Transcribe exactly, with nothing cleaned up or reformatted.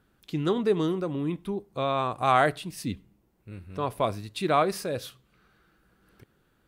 que não demanda muito a, a arte em si. Uhum. Então, a fase de tirar o excesso.